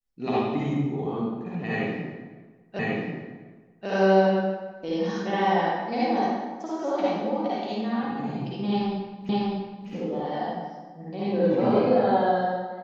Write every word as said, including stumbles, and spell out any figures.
lòng tin của khách hàng hàng Ờ, thì thật ra là nếu mà xuất xứ Hàn Quốc tại em nói là hàng Việt Nam Nam thì là mình đang được với, ơ